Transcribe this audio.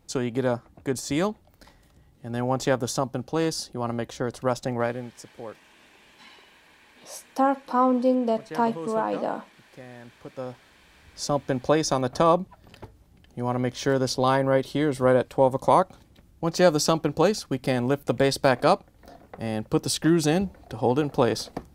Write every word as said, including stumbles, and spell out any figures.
so you get a good seal. And then once you have the sump in place, you want to make sure it's resting right in support. Start pounding that typewriter. You can put the sump in place on the tub. You want to make sure this line right here is right at twelve o'clock. Once you have the sump in place, we can lift the base back up and put the screws in to hold it in place.